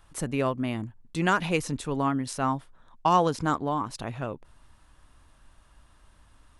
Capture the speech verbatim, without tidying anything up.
said the old man. "Do not hasten to alarm yourself. All is not lost, I hope."